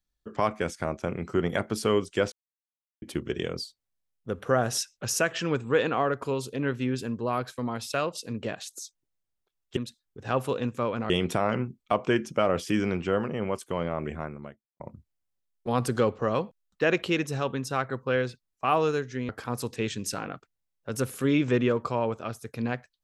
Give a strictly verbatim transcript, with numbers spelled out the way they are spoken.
podcast content, including episodes, guest YouTube videos. The Press, a section with written articles, interviews, and blogs from ourselves and guests. Games with helpful info and our Game Time, updates about our season in Germany and what's going on behind the microphone. Want to go pro? Dedicated to helping soccer players follow their dream. Consultation sign up. That's a free video call with us to connect